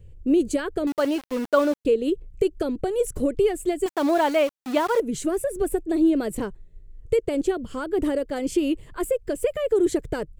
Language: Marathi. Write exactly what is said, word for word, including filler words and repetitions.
मी ज्या कंपनीत गुंतवणूक केली ती कंपनीच खोटी असल्याचे समोर आलेय यावर विश्वासच बसत नाहीये माझा. ते त्यांच्या भागधारकांशी असे कसे काय करू शकतात?